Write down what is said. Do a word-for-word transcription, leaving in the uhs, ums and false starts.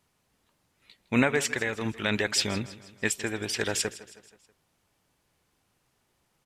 Una vez creado un plan de acción, este debe ser aceptado por los miembros del equipo.